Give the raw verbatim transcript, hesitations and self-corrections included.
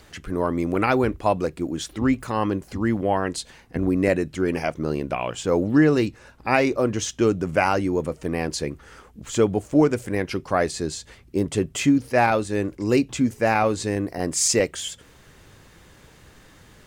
entrepreneur. I mean, when I went public, it was three common, three warrants, and we netted three and a half million dollars. So really, I understood the value of a financing. So before the financial crisis, into two thousand, late two thousand six,